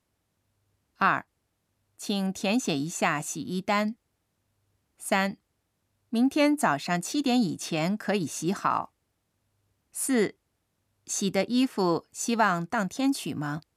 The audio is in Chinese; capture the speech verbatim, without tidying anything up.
二，请填写一下洗衣单。三，明天早上七点以前可以洗好。四，洗的衣服希望当天取吗？